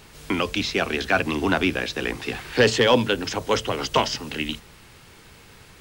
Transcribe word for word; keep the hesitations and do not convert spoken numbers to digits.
No quise arriesgar ninguna vida, Excelencia. Ese hombre nos ha puesto a los dos, ridículo.